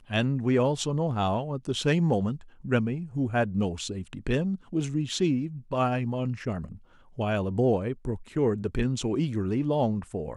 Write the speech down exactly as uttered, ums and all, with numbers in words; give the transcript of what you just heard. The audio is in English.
And we also know how, at the same moment, Remy, who had no safety pin, was received by Moncharmin, while a boy procured the pin so eagerly longed for.